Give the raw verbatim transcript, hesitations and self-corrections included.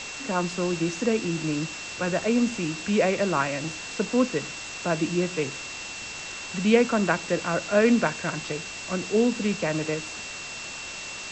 Council yesterday evening by the A N C P A Alliance, supported by the E F F. The D A conducted our own background check on all three candidates